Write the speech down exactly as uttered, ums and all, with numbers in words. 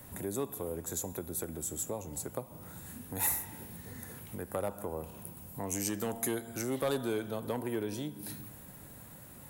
que les autres, à l'exception peut-être de celle de ce soir, je ne sais pas. Mais on n'est pas là pour en juger. Donc, euh, je vais vous parler d'embryologie.